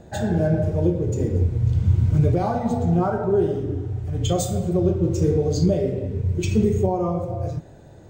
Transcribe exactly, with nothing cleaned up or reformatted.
Then for the liquid table. When the values do not agree, an adjustment to the liquid table is made, which can be thought of as